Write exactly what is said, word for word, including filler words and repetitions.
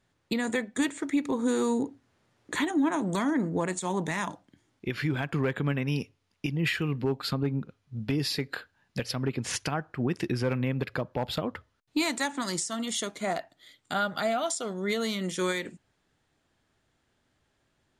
you know, they're good for people who kind of want to learn what it's all about. If you had to recommend any initial book, something basic that somebody can start with, is there a name that pops out? Yeah, definitely. Sonia Choquette. Um, I also really enjoyed